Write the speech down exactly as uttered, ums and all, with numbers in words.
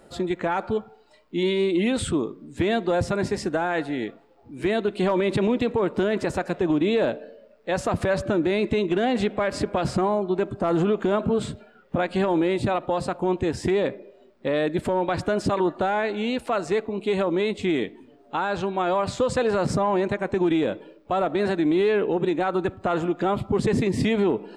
sindicato, e isso, vendo essa necessidade, vendo que realmente é muito importante essa categoria, essa festa também tem grande participação do deputado Júlio Campos para que realmente ela possa acontecer é, de forma bastante salutar e fazer com que realmente haja uma maior socialização entre a categoria. Parabéns, Ademir. Obrigado, deputado Júlio Campos, por ser sensível